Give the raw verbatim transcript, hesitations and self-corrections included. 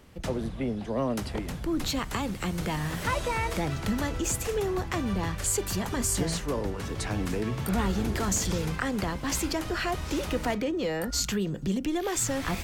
I was being drawn to you. Pujaan anda Hi, Ken. Dan teman istimewa anda setiap masa. This role was a tiny baby. Ryan Gosling. Anda pasti jatuh hati kepadanya. Stream bila-bila masa.